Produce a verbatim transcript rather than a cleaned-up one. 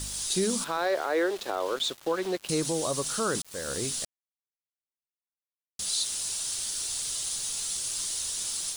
Two high iron towers supporting the cable of a current ferry.